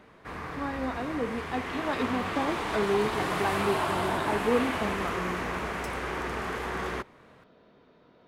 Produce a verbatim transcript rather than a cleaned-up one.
Why not? I want to read. I cannot. If my parents arrange like blind date for me, I won't find my own.